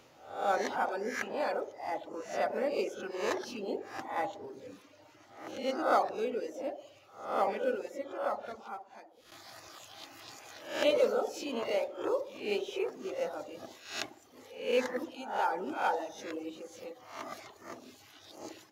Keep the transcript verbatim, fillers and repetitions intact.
আমি সামান্য চিনি আরো অ্যাড করছি। আপনারা টেস্ট অনুযায়ী চিনি অ্যাড করবেন। যেহেতু টক দই রয়েছে, টমেটো রয়েছে, একটু টকটক ভাব থাকবে, এই জন্য চিনিটা একটু বেশি দিতে হবে। একটু কি দারুণ কালার চলে এসেছে।